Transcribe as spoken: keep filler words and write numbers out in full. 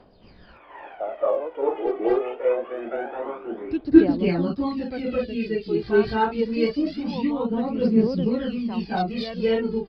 Tudo ela conta para partir daqui foi rápido e assim surgiu a dobra vencedora do edital deste ano do